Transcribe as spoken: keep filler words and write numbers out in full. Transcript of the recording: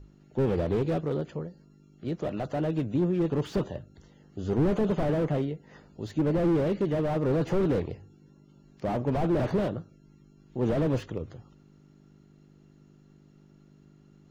कोई वजह नहीं है कि आप रोजा छोड़ें, ये तो अल्लाह ताला की दी हुई एक रुख्सत है, जरूरत है तो फायदा उठाइए। उसकी वजह यह है कि जब आप रोजा छोड़ देंगे तो आपको बाद में रखना है ना, वो ज्यादा मुश्किल होता है।